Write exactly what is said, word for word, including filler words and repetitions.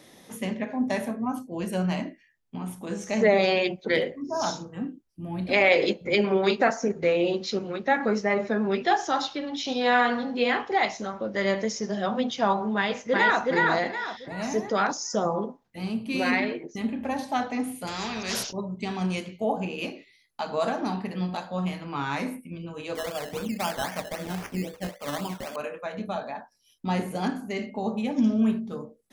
Sempre acontece algumas coisas, né? Umas coisas que a gente tem que ter Sempre. cuidado, né? Muito É, e tem muito acidente, muita coisa. Daí foi muita sorte que não tinha ninguém atrás, senão poderia ter sido realmente algo mais mais grave, grave, né? A é, situação. tem que Mas sempre prestar atenção. Meu esposo tinha mania de correr, agora não, que ele não está correndo mais, diminuiu, agora vai bem devagar, que até minha filha reclama, que agora ele vai devagar. Mas antes ele corria muito.